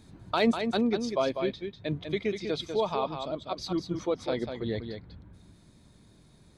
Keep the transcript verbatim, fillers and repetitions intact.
Einst angezweifelt, entwickelt sich das Vorhaben zu einem absoluten Vorzeigeprojekt.